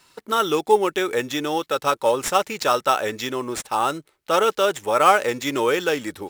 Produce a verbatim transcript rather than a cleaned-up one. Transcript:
ભારતના લોકોમોટિવ એન્જિનો તથા કોલસાથી ચાલતા એન્જિનોનું સ્થાન તરત જ વરાળ એન્જિનોએ લઈ લીધું.